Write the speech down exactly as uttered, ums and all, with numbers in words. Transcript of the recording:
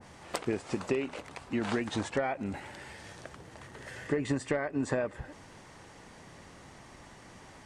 is to date your Briggs and Stratton. Briggs and Strattons have